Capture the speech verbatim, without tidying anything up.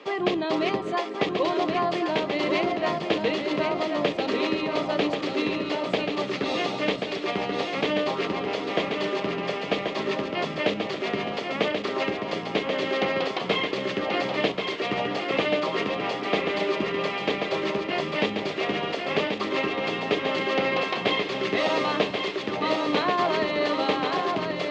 Per una mesa colocada en la vereda se juntaban los amigos a discutir las emociones.